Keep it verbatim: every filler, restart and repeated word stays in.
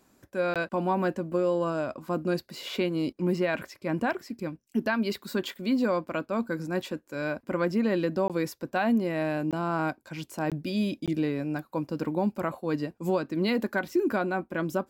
По-моему, это было в одно из посещений Музея Арктики и Антарктики. И там есть кусочек видео про то, как, значит, проводили ледовые испытания на, кажется, Оби или на каком-то другом пароходе. Вот. И мне эта картинка, она прям запала